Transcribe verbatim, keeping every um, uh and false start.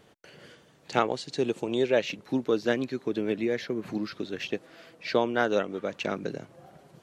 تماس تلفنی رشیدپور با زنی که کد ملی‌اش را به فروش گذاشته. شام ندارم به بچه‌ام بدم.